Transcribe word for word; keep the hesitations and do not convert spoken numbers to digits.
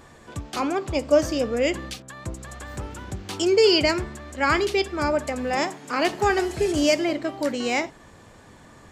Amount negotiable. இந்த இடம் ராணிப்பேட் மாவட்டமில் அரக்கோணம்க்கு நியரில் இருக்கக்கூடிய